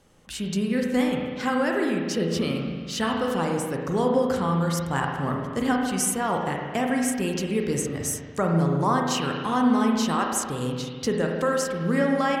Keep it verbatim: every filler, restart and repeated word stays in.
You do your thing, however you cha-ching. Shopify is the global commerce platform that helps you sell at every stage of your business. From the launch your online shop stage to the first real-life